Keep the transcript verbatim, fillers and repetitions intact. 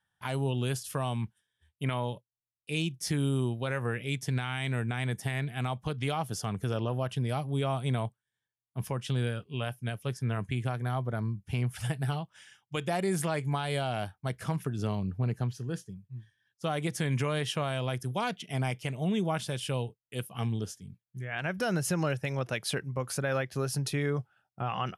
I will list from, you know, eight to whatever, eight to nine or nine to ten. And I'll put The Office on because I love watching The Office. We all, you know, unfortunately they left Netflix and they're on Peacock now, but I'm paying for that now. But that is like my, uh, my comfort zone when it comes to listing. Mm. So I get to enjoy a show I like to watch, and I can only watch that show if I'm listening. Yeah, and I've done a similar thing with like certain books that I like to listen to uh, on